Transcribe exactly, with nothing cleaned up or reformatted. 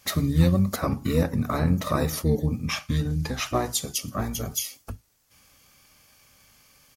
Turnieren kam er in allen drei Vorrundenspielen der Schweizer zum Einsatz.